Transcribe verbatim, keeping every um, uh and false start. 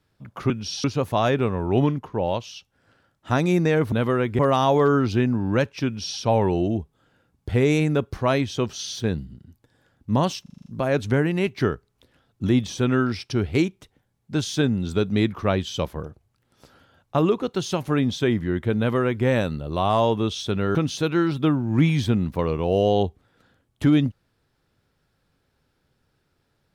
crucified on a Roman cross, hanging there for never again, for hours in wretched sorrow, paying the price of sin, must, by its very nature, lead sinners to hate the sins that made Christ suffer. A look at the suffering Savior can never again allow the sinner who considers the reason for it all to enjoy